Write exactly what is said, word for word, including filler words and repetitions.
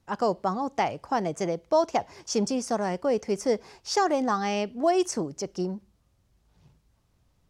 啊，佮有房屋贷款的这个补贴，甚至所来会推出少年人的买厝基金。